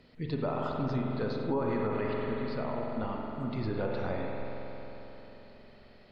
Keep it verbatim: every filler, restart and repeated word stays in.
Bitte beachten Sie das Urheberrecht für diese Aufnahme und diese Datei.